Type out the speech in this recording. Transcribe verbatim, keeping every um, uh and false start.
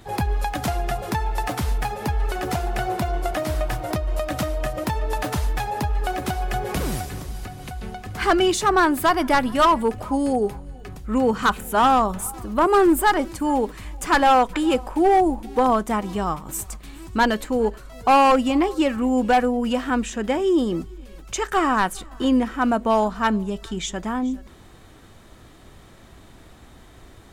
همیشه منظر دریا و کوه روح افزاست و منظر تو تلاقی کوه با دریاست. من و تو آینه روبروی هم شده ایم، چقدر این همه با هم یکی شدن.